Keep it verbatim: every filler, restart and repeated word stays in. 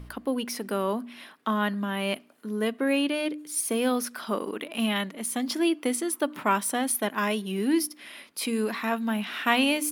a couple weeks ago on my Liberated sales code, and essentially this is the process that I used to have my highest